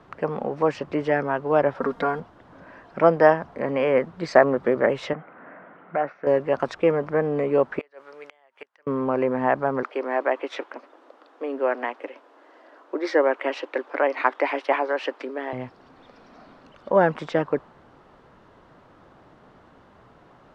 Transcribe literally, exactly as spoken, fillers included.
Ficamos o vosso atizama agora fruton. Ronda يعني تسعة بيبعيشن بس قد كيمة بن يوبيا بمينها كتم مالي مهابا ملكي مهابا كتشبكم مين قوار ناكري ودي سبب كاشة البراين حفتي حاجتي حزر شتي معايا وهم تجاكو